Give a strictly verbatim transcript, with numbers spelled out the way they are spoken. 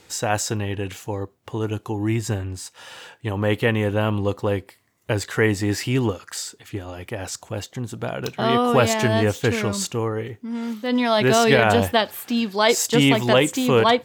assassinated for political reasons, you know, make any of them look like as crazy as he looks if you like ask questions about it or oh, you question yeah, the official true. story. Mm-hmm. Then you're like, this oh, guy, you're just that Steve Light, Steve just like Lightfoot, that Steve Lightfoot